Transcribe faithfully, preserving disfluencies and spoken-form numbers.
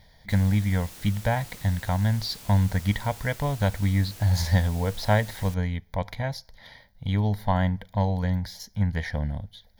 You can leave your feedback and comments on the GitHub repo that we use as a website for the podcast. You will find all links in the show notes.